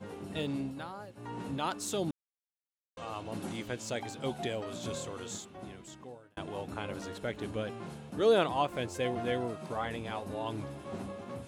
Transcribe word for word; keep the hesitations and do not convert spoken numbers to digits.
and not not so much um, on the defense side, because Oakdale was just sort of, you know, scoring at will, kind of as expected. But really on offense, they were they were grinding out long